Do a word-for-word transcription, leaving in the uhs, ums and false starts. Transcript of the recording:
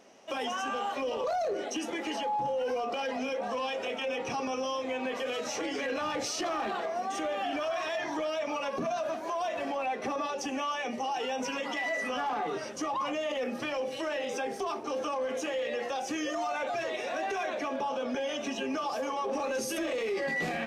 Face to the floor. Just because you're poor or don't look right, they're gonna come along and they're gonna treat you like shite. So if you know it ain't right and wanna put up a fight, then wanna come out tonight and party until it gets light. Drop an E and feel free, say fuck authority, and if that's who you wanna be, then don't come bother me, cause you're not who I wanna see.